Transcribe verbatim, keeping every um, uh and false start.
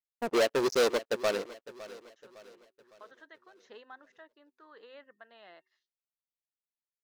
এত কিছু করতে পারে। অথচ দেখুন সেই মানুষটা কিন্তু এর মানে